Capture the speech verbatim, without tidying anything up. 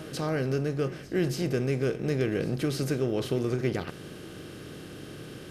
杀人的那个日记的那个那个人，就是这个我说的这个牙。